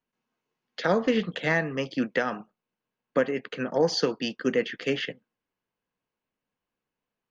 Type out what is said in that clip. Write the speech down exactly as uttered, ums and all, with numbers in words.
Television can make you dumb, but it can also be good education.